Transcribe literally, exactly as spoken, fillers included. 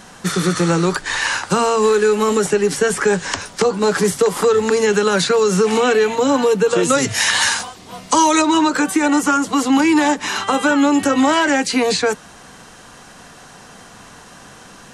Năluc, aoleu, mamă, să lipsească tocmai Cristofor mâine de la show Zâmare, mamă, de la noi. Aoleu, mamă, că ție nu s-a spus mâine avem nuntă mare a cinci.